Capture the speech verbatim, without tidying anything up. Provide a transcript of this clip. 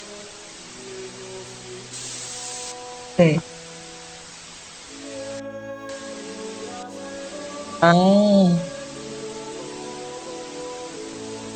네. 아.